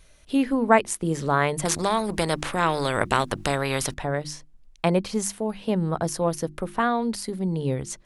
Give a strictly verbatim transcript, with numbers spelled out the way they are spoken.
He who writes these lines has long been a prowler about the barriers of Paris, and it is for him a source of profound souvenirs